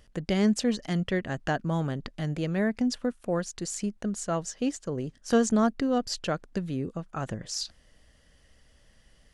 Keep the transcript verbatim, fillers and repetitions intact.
The dancers entered at that moment, and the Americans were forced to seat themselves hastily so as not to obstruct the view of others.